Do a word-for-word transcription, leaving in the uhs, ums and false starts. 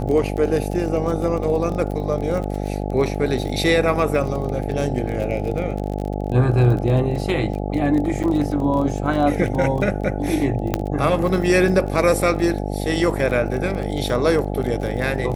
Boş beleş diye zaman zaman oğlan da kullanıyor. Boş beleş işe yaramaz anlamına falan geliyor herhalde, değil mi? Evet evet, yani şey, yani düşüncesi boş, hayatı boş. Ama bunun bir yerinde parasal bir şey yok herhalde, değil mi? İnşallah yoktur ya da yani.